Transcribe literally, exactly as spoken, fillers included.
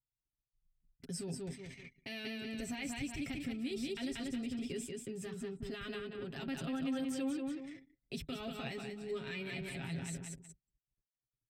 So, so. Ähm, das heißt, Hektik hat für mich alles, was mir wichtig ist, ist in Sachen Planung und Arbeitsorganisation. Ich brauche also nur eine App für alles.